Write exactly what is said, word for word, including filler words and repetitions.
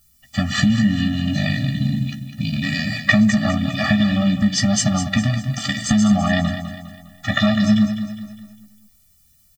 كان في الكنز أو الحاجة اللي هو البيبسي مثلا كده في إزازة معينة شكلها لذيذ